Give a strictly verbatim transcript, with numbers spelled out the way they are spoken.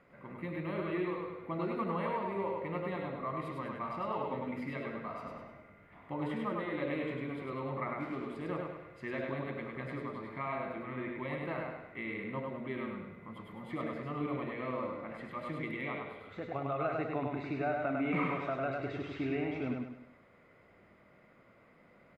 con gente nueva. Yo digo, cuando digo nuevo, digo que no tenga compromiso con el pasado o complicidad con el pasado. Porque si uno lee la ley ochenta y uno cero dos un ratito de Lucero, se da cuenta que los que han sido concejales, el tribunal de cuenta, eh, no cumplieron con sus funciones, si no, no hubiéramos llegado a la situación que llegamos. O sea, cuando hablas de complicidad también vos hablas de su silencio en